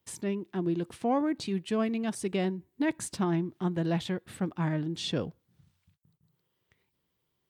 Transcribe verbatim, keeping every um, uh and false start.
listening, and we look forward to you joining us again next time on the Letter from Ireland show.